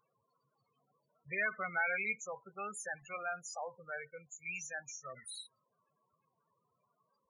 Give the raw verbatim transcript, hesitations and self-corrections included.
They are primarily tropical, Central and South American trees and shrubs.